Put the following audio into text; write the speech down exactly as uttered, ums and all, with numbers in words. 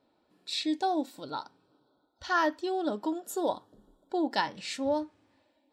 吃豆腐了，怕丢了工作，不敢说。